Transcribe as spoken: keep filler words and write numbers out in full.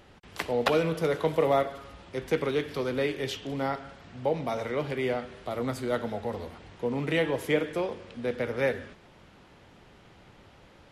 Como pueden ustedes comprobar, este proyecto de ley es una bomba de relojería para una ciudad como Córdoba, con un riesgo cierto de perder